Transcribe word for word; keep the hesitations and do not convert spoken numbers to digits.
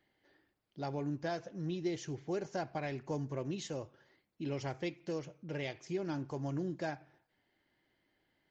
La voluntad mide su fuerza para el compromiso y los afectos reaccionan como nunca